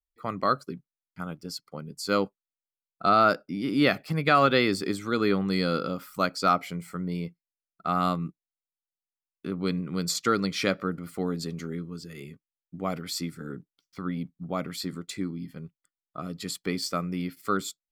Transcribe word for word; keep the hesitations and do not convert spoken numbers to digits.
Saquon Barkley kind of disappointed. So, uh, yeah, Kenny Golladay is, is really only a, a flex option for me. Um, when when Sterling Shepard before his injury was a wide receiver three, wide receiver two, even uh, just based on the first